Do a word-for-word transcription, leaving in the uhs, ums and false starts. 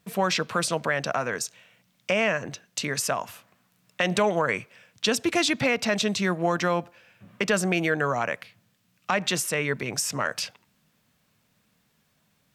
reinforce your personal brand to others and to yourself. And don't worry, just because you pay attention to your wardrobe, it doesn't mean you're neurotic. I'd just say you're being smart.